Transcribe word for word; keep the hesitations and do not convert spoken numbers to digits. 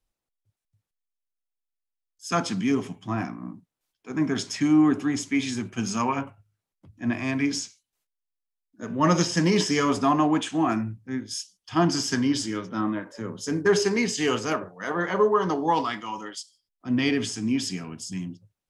Such a beautiful plant. I think there's two or three species of Pozoa in the Andes. One of the Senecios, don't know which one. There's tons of Senecios down there too. There's Senecios everywhere. Every, everywhere in the world I go, there's a native Senecio, it seems.